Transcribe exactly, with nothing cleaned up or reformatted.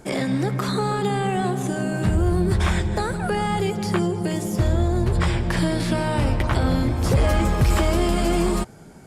In the corner of the room, not ready to resume, 'cause like I'm taking